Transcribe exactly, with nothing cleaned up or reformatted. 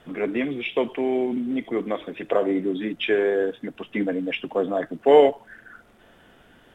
градим, защото никой от нас не си прави илюзии, че сме постигнали нещо, кой знае какво.